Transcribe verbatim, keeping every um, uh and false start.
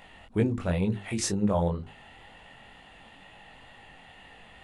Gwynplaine hastened on.